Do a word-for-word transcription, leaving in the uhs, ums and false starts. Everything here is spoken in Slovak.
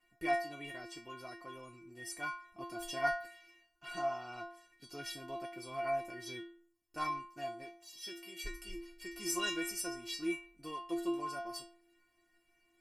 piati noví hráči boli v základe len dneska, ale teda včera. A že to ešte nebolo také zohrané, takže tam, neviem, všetky, všetky, všetky zlé veci sa zišli do tohto dvojzápasu.